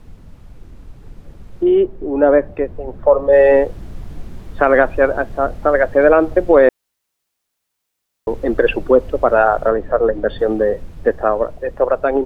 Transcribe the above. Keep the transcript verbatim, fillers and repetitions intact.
Y una vez que ese informe salga hacia, salga hacia adelante, pues en presupuesto para realizar la inversión de, de esta obra, de esta obra tan